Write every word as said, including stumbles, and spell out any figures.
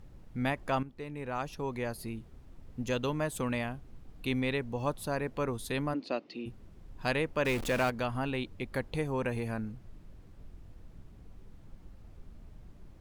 ਮੈਂ ਕੰਮ 'ਤੇ ਨਿਰਾਸ਼ ਹੋ ਗਿਆ ਸੀ ਜਦੋਂ ਮੈਂ ਸੁਣਿਆ ਕਿ ਮੇਰੇ ਬਹੁਤ ਸਾਰੇ ਭਰੋਸੇਮੰਦ ਸਾਥੀ ਹਰੇ ਭਰੇ ਚਰਾਗਾਹਾਂ ਲਈ ਇਕੱਠੇ ਹੋ ਰਹੇ ਹਨ।